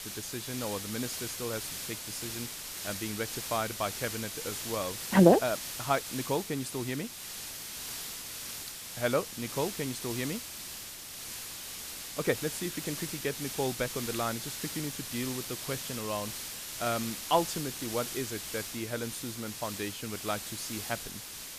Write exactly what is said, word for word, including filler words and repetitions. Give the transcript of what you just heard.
the decision, or the minister still has to take decision and being rectified by cabinet as well. Hello? Uh, hi, Nicole, can you still hear me? Hello, Nicole, can you still hear me? Okay, let's see if we can quickly get Nicole back on the line. I just quickly need to deal with the question around um, ultimately what is it that the Helen Suzman Foundation would like to see happen